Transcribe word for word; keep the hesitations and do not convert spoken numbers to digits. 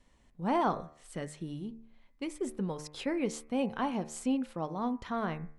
"Well," says he, "this is the most curious thing I have seen for a long time.